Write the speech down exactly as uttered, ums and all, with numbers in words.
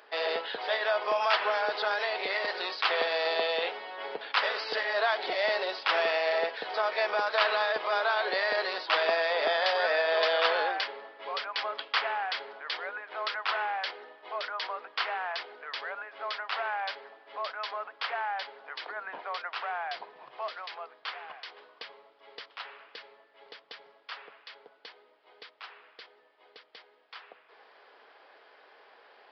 Stayed up on my grind trying to get this cake. They said I can't explain. Talking about that life, but I live this way. For them other guys, the real is on the rise. For them other guys, the real is on the rise. For them other guys, the real is on the rise. For them other guys.